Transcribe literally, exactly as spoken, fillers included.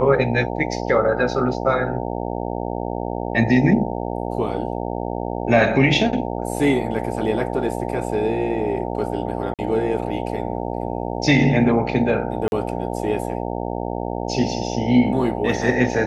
en Netflix que ahora ya solo está en, en Disney, ¿Cuál? la de Punisher. Sí, en la que salía el actor este que hace de, pues, del mejor amigo de Rick en, en, Sí, en The Walking Dead. en The Walking Dead, sí, ese. Sí, sí, sí. Muy buena. Ese, ese